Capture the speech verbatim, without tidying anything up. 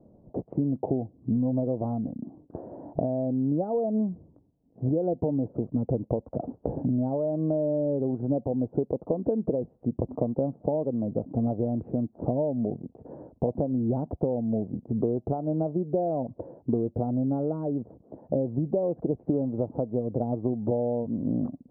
odcinku numerowanym. E, miałem wiele pomysłów na ten podcast. Miałem e, różne pomysły pod kątem treści, pod kątem formy. Zastanawiałem się, co omówić. Potem jak to omówić. Były plany na wideo, były plany na live. E, wideo skreśliłem w zasadzie od razu, bo